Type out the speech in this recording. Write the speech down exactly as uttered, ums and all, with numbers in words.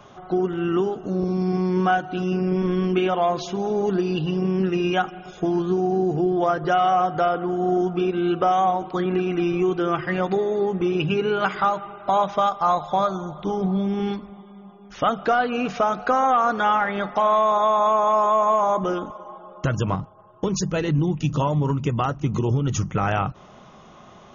كل أمة برسولهم ليأخذوه وجادلوا بالباطل ليدحضوا به الحق فأخذتهم فكيف كان عقاب। तर्जुमा, उनसे पहले नूह की कौम और उनके बाद के ग्रोहों ने झुटलाया